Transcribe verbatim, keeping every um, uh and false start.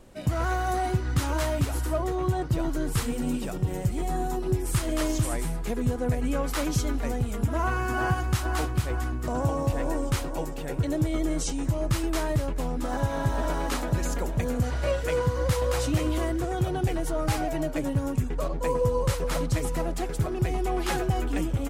Rolling through the city, let him sing. Right. Every other radio station playing my. Okay. Oh, okay. Okay. In a minute she gon' be right up on mine. Let's go. Hey. Hey. She ain't had none in a minute, so I'm really finna put it on you. Hey. You just got a text from your man on him like he ain't.